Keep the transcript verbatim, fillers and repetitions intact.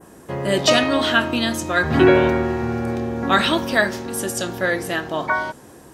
the general happiness of our people. Our healthcare system, for example,